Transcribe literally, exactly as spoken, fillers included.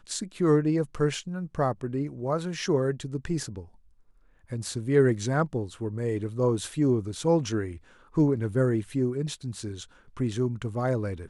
security of person and property was assured to the peaceable, and severe examples were made of those few of the soldiery who, in a very few instances, presumed to violate it.